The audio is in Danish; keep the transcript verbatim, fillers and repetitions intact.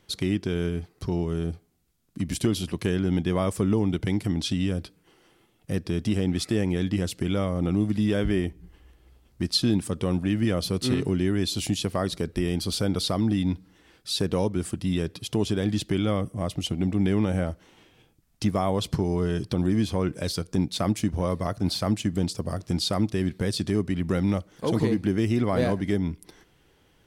skete øh, på, øh, i bestyrelseslokalet, men det var jo for lånte penge, kan man sige, at, at øh, de her investeringer i alle de her spillere, og når nu vi lige er ved, ved tiden fra Don Revie og så til mm. O'Leary, så synes jeg faktisk, at det er interessant at sammenligne setup'et, fordi at stort set alle de spillere, Rasmus, som dem du nævner her, de var også på øh, Don Rivies hold, altså den samme type højre bak, den samme type venstre bak, den samme David Batty, det var Billy Bremner, okay. Så kunne vi blive ved hele vejen ja. op igennem.